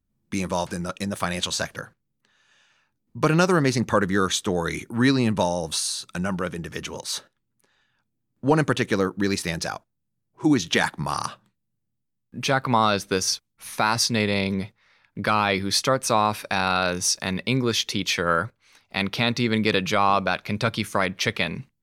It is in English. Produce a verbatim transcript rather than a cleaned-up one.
be involved in the in the financial sector. But another amazing part of your story really involves a number of individuals. One in particular really stands out. Who is Jack Ma? Jack Ma is this fascinating guy who starts off as an English teacher and can't even get a job at Kentucky Fried Chicken